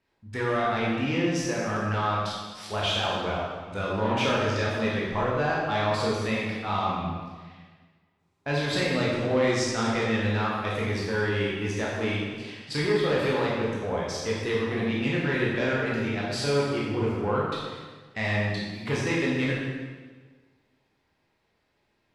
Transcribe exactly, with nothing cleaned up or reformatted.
There are ideas that are not fleshed out well. The loan shark is definitely a big part of that. I also think, um, as you're saying, like the boys not getting in enough, I think is very, is definitely, so here's what I feel like with the boys. If they were going to be integrated better into the episode, it would have worked. And because they've been, inter-